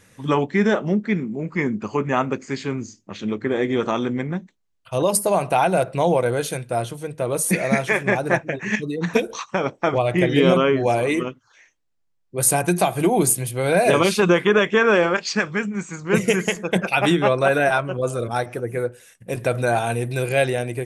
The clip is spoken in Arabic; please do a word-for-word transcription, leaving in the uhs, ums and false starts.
لو كده ممكن ممكن تاخدني عندك سيشنز عشان لو كده اجي واتعلم منك. خلاص طبعا، تعالى تنور يا باشا. انت شوف انت بس، انا هشوف الميعاد اللي احنا فاضي امتى حبيبي يا وهكلمك ريس وايه. والله. بس هتدفع فلوس مش يا باشا ببلاش. ده كده كده يا باشا، بيزنس از بيزنس. حبيبي والله، لا يا عم بهزر معاك كده كده. انت ابن يعني ابن الغالي يعني كده.